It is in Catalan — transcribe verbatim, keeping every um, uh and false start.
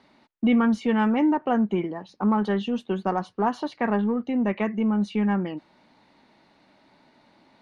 Dimensionament de plantilles, amb els ajustos de les places que resultin d'aquest dimensionament.